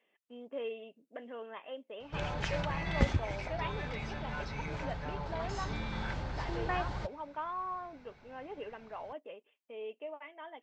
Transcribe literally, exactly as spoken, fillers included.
Ừm, thì bình thường là em sẽ hay ăn một cái quán local, cái quán này thì chắc là khách khách du lịch biết tới lắm, ừm, tại vì nó cũng hông có được, ơ, giới thiệu rầm rộ á chị. Thì cái quán đó là